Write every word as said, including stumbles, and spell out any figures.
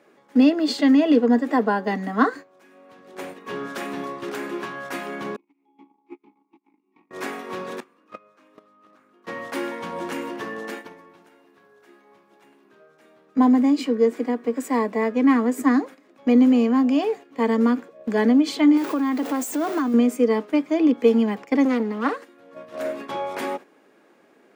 මේ මිශ්‍රණය ලිප මත තබා ගන්නවා. මම දැන් sugar syrup එක සාදාගෙන අවසන්. මෙන්න මේ වගේ තරමක් ඝන මිශ්‍රණයක් වුණාට පස්සෙ මම මේ syrup එක ලිපෙන් ඉවත් කර ගන්නවා.